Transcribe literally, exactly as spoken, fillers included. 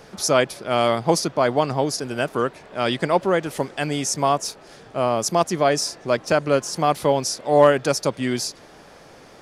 Website uh, hosted by one host in the network. Uh, you can operate it from any smart, uh, smart device like tablets, smartphones, or desktop use.